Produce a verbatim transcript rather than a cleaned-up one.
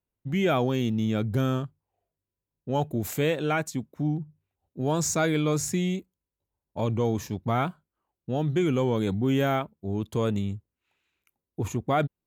bí àwọn ènìyàn gan-an. Wọn kò fẹ́ láti kú. Wọ́n sáré lọ sí ọ̀dọ̀ òṣùpá. Wọ́n béèrè lọ́wọ́ rẹ̀ bóyá òótọ́ ni. Òṣùpá